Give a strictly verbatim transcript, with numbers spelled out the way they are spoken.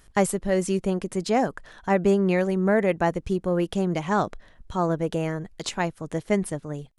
I suppose you think it's a joke, our being nearly murdered by the people we came to help, Paula began, a trifle defensively.